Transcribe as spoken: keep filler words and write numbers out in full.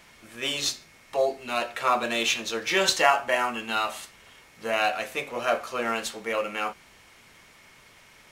these bolt nut combinations are just outbound enough that I think we'll have clearance, we'll be able to mount.